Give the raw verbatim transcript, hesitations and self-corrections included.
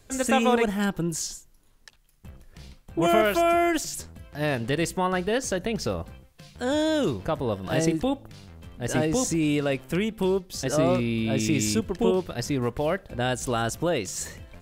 See what happens. We're, We're first. first. And did they spawn like this? I think so. Oh, a couple of them. I, I see poop. I see I poop. see like three poops. I see. Oh, I see super poop. poop. I see report. That's last place.